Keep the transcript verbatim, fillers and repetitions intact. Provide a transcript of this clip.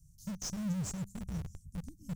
keep changing so quickly. The people